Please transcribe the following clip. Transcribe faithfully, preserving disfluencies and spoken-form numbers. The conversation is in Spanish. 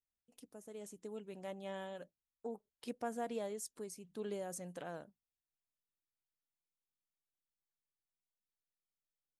¿Qué pasaría si te vuelve a engañar? ¿O qué pasaría después si tú le das entrada?